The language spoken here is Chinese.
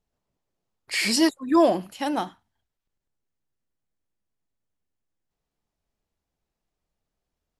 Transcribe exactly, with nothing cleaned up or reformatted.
直接就用，天呐！